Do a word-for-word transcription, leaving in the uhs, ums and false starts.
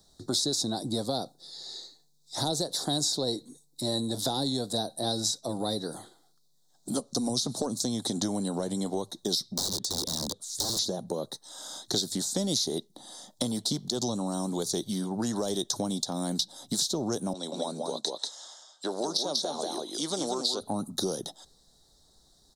persist and not give up. How does that translate in the value of that as a writer? The, the most important thing you can do when you're writing a book is read it to the end. Finish that book. Because if you finish it and you keep diddling around with it, you rewrite it twenty times, you've still written only one, one book. book. Your words, Your words have value, value. Even, Even words that aren't good.